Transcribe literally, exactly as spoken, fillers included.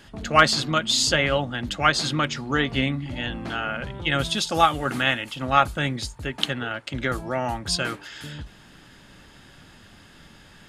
twice as much sail and twice as much rigging, and uh, you know, it's just a lot more to manage and a lot of things that can uh, can go wrong. So